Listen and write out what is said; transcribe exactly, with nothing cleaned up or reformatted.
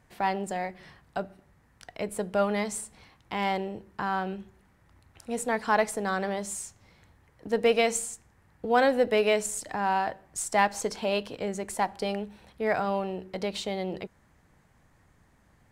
Friends are a, it's a bonus, and um, I guess Narcotics Anonymous, the biggest, one of the biggest uh, steps to take is accepting your own addiction and